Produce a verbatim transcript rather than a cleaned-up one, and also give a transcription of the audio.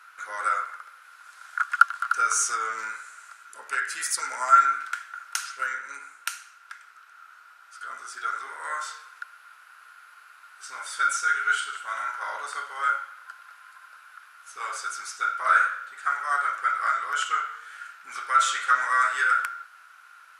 Das ähm, Objektiv zum Reinschwenken. Das Ganze sieht dann so aus. Ist noch aufs Fenster gerichtet, waren noch ein paar Autos dabei. So, ist jetzt im Standby die Kamera, dann brennt eine Leuchte. Und sobald ich die Kamera hier